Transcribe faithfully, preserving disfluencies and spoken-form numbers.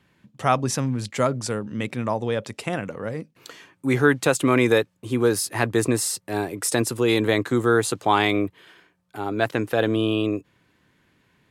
Probably some of his drugs are making it all the way up to Canada, right? We heard testimony that he was had business uh, extensively in Vancouver, supplying uh, methamphetamine.